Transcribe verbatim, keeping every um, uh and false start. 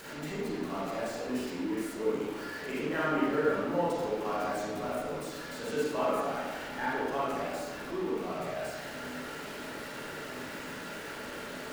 Continue podcast industry with forty. It can now be heard on multiple podcasting platforms such as Spotify, Apple Podcasts, Google Podcasts,